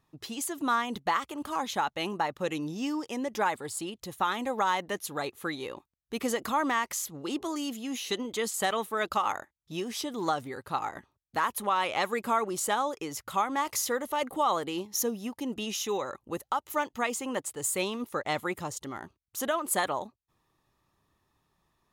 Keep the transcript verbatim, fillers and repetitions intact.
Peace of mind back in car shopping by putting you in the driver's seat to find a ride that's right for you. Because at CarMax, we believe you shouldn't just settle for a car. You should love your car. That's why every car we sell is CarMax certified quality, so you can be sure with upfront pricing that's the same for every customer. So don't settle.